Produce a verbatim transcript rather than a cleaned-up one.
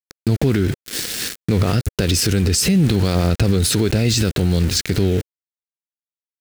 残るのがあったりするんで、鮮度が多分すごい大事だと思うんですけど、